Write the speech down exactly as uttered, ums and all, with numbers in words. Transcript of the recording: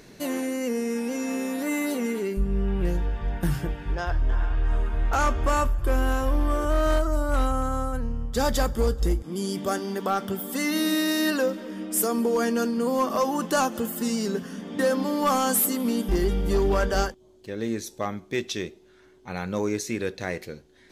Up up down. Jaja protect me on the battlefield. Some boy no know how tackle feel. Them want see me dead, you what that. Kelly is Pampiche, and I know you see the title.